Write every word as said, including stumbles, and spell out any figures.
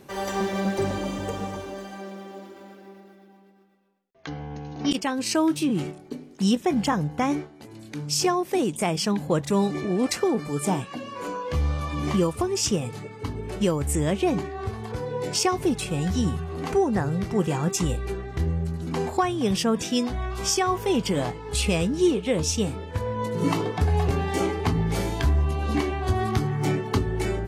一张收据，一份账单，消费在生活中无处不在。有风险，有责任，消费权益不能不了解。欢迎收听消费者权益热线。